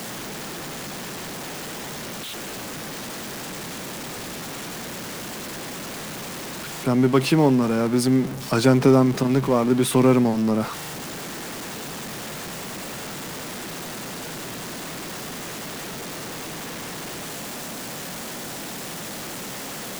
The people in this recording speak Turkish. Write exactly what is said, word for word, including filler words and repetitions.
Ben bir bakayım onlara ya. Bizim acenteden bir tanıdık vardı. Bir sorarım onlara.